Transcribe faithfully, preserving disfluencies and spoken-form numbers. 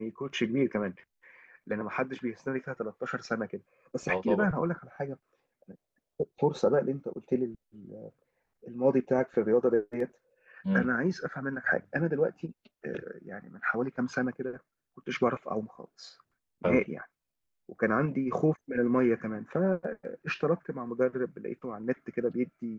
كوتش كبير كمان، لان ما حدش بيستنى فيها تلتاشر سنه كده. بس اه احكي لي بقى، طبعا. انا هقول لك على حاجه، فرصه بقى اللي انت قلت لي ال- الماضي بتاعك في الرياضه ديت. امم انا عايز افهم منك حاجه. انا دلوقتي آه، يعني من حوالي كام سنه كده كنتش بعرف اعوم خالص حلو. نهائي يعني، وكان عندي خوف من الميه كمان، فاشتركت مع مدرب لقيته على النت كده بيدي